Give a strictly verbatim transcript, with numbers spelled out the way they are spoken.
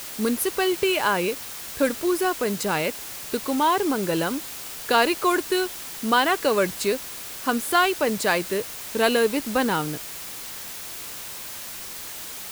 میونسپلٹی آیہِ تھوڈپوزا پنچایت تہٕ کمار منگلم، کاریکوڈ تہٕ ماناکاوڈ چہِ ہمسایہ پنچایتہٕ رلٲوِتھ بناونہٕ۔